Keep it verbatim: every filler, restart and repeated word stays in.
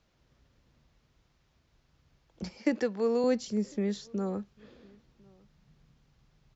это было очень смешно